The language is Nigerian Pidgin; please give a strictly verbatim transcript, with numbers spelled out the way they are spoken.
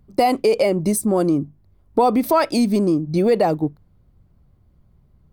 ten a m dis morning but before evening di weather go